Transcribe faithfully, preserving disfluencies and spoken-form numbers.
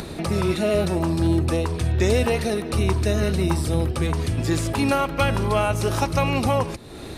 है उम्मीदें तेरे घर की दहलीजों पे, जिसकी ना परवाज़ खत्म हो।